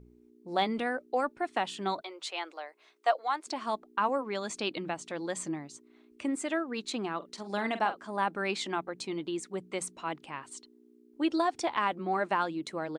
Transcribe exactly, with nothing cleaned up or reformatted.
lender, or professional in Chandler that wants to help our real estate investor listeners, consider reaching out to learn about collaboration opportunities with this podcast. We'd love to add more value to our listeners.